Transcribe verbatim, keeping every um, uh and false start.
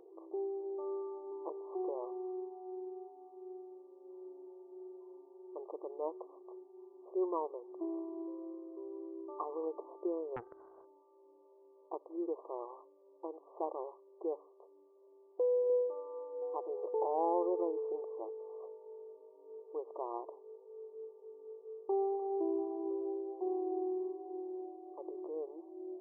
And still, and for the next few moments, I will experience a beautiful and subtle gift, having all relationships with God. I begin